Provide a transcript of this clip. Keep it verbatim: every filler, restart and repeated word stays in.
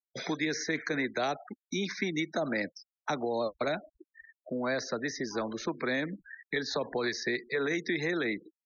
podia ser candidato infinitamente. Agora, com essa decisão do Supremo, ele só pode ser eleito e reeleito.